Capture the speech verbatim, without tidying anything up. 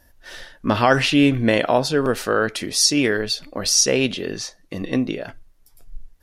Maharshi may also refer to seers or sages in India.